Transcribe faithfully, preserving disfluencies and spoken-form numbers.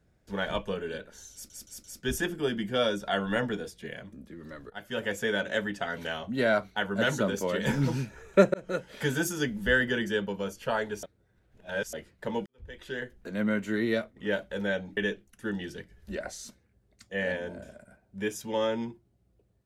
when I uploaded it. Specifically because I remember this jam. I do remember. I feel like I say that every time now. Yeah. I remember this point. jam. Because this is a very good example of us trying to like come up with a picture. An imagery, yeah. Yeah, and then hit it through music. Yes. And uh, this one